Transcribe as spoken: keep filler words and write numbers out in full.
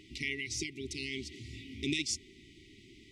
Congress several times, and they